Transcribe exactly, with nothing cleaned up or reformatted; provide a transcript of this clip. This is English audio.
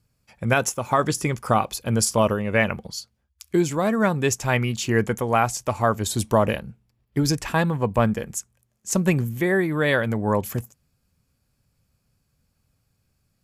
and that's the harvesting of crops and the slaughtering of animals. It was right around this time each year that the last of the harvest was brought in. It was a time of abundance, something very rare in the world for